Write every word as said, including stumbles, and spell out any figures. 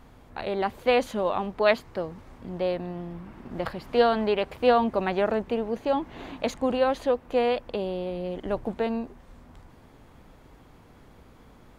El acceso a un puesto de, de gestión, dirección, con mayor retribución, es curioso que eh, lo ocupen